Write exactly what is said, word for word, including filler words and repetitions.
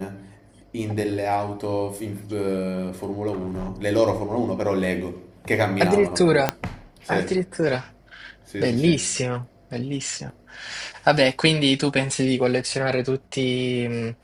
in delle auto in eh, Formula uno, le loro Formula uno però Lego, che camminavano. Addirittura, Sì, addirittura. sì, sì, sì. Bellissimo, bellissimo. Vabbè, quindi tu pensi di collezionare tutti, mh,